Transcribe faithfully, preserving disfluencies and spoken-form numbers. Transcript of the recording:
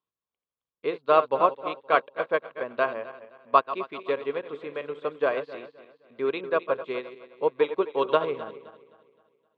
ਇਸ ਦਾ ਬਹੁਤ ਹੀ ਘੱਟ ਇਫੈਕਟ ਪੈਂਦਾ ਹੈ। ਬਾਕੀ ਫੀਚਰ ਜਿਵੇਂ ਤੁਸੀਂ ਮੈਨੂੰ ਸਮਝਾਏ ਸੀ ਡਿਊਰਿੰਗ ਦਾ ਪਰਚੇਜ਼ ਉਹ ਬਿਲਕੁਲ ਉੱਦਾਂ ਹੀ ਹਨ।